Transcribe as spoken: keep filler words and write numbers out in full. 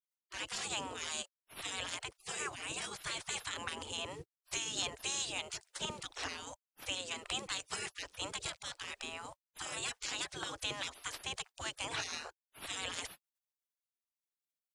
大家認為巨大的摧毀優勢非常明顯，自然資源得天獨厚，自然邊地區發展的一個代表。在一帶一路戰略實施的背景下，巨大